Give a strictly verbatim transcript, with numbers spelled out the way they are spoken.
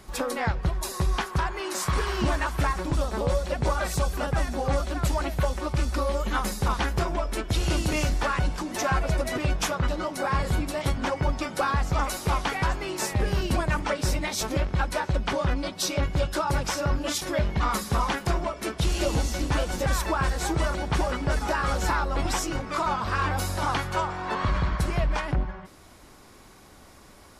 Turn out. I need speed when I fly through the hood. That boy so leather wood. Them twenty-fours looking good. Uh, uh, throw up the keys. The big body, cool drivers, the big truck, the low riders. We letting no one get by us. Uh, uh, I need speed when I'm racing that strip. I got the button and chip. Your car like something to strip. Uh, uh, throw up the keys. The hoopty whips to the squatters. Whoever putting the dollars holler. We see them car hotter. Uh, uh.